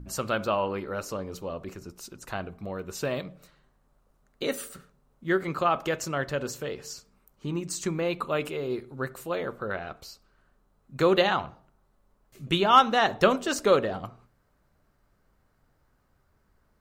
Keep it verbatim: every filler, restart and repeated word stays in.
sometimes All Elite Wrestling as well, because it's it's kind of more the same. If Jurgen Klopp gets in Arteta's face, he needs to make like a Ric Flair, perhaps, go down. Beyond that, don't just go down.